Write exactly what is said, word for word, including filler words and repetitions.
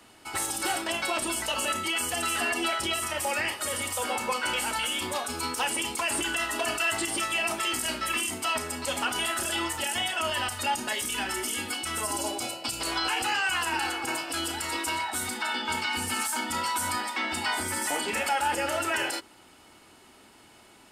No tengo asuntos pendientes ni nadie quien me moleste si tomo con mis amigos. Así pues si me emborracho y si quiero mis en Cristo, yo también soy un llanero de la plata y mira lindo. ¡Ahí va! Mochileta, gracias, volver.